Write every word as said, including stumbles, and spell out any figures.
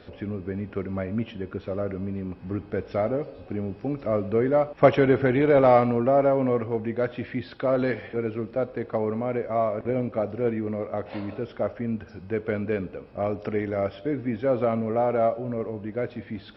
obținut venituri mai mici decât salariul minim brut pe țară, primul punct. Al doilea, face referire la anularea unor obligații fiscale rezultate ca urmare a reîncadrării unor activități ca fiind dependentă. Al treilea aspect vizează anularea unor obligații fiscale